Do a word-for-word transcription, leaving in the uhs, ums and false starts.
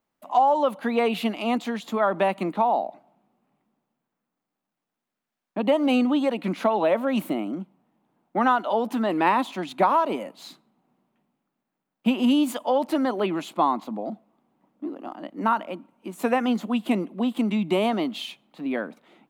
all of creation answers to our beck and call. It doesn't mean we get to control everything. We're not ultimate masters. God is. He, he's ultimately responsible. Not, so that means we can, we can do damage to the earth.